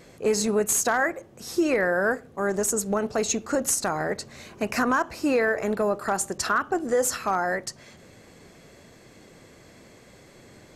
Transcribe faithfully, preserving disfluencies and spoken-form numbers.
is you would start here, or this is one place you could start, and come up here and go across the top of this heart